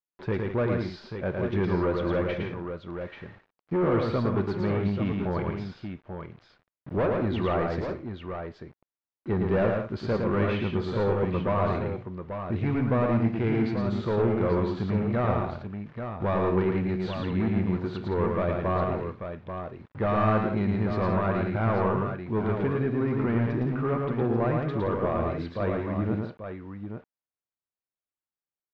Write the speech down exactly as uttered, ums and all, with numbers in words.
take place at the general resurrection. Here are some of its main key points. What is rising? In death, the separation of the soul from the body, the human body decays and the soul goes to meet God, while awaiting its reunion with its glorified body. God, in His almighty power, will definitively grant incorruptible life to our bodies by